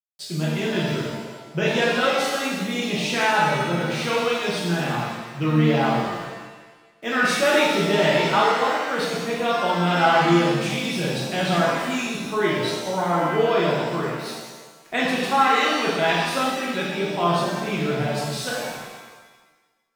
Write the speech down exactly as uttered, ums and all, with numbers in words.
my imagery. But yet those things being a shadow that are showing us now the reality. In our study today, I would like for us to pick up on that idea of Jesus as our king priest or our royal priest. And to tie in with that something that the Apostle Peter has to say.